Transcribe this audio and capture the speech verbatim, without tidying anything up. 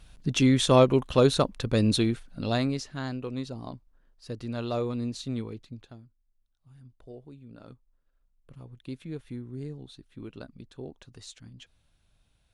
The Jew sidled close up to Ben-Zoof and, laying his hand on his arm, said in a low and insinuating tone, "I am poor, you know, but I would give you a few reals if you would let me talk to this stranger."